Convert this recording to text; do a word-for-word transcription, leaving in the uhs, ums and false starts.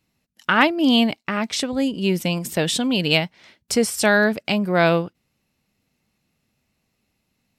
I mean actually using social media to serve and grow